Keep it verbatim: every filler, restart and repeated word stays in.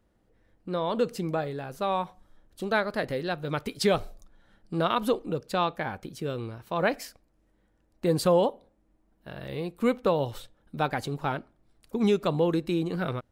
nó được trình bày là do chúng ta có thể thấy là về mặt thị trường, nó áp dụng được cho cả thị trường Forex, tiền số, đấy, crypto và cả chứng khoán, cũng như commodity, những hàng